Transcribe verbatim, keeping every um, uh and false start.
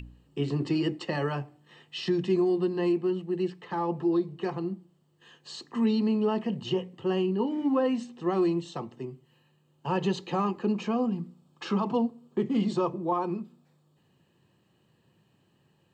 Isn't he a terror, shooting all the neighbours with his cowboy gun? Screaming like a jet plane, always throwing something. I just can't control him. Trouble, he's a one.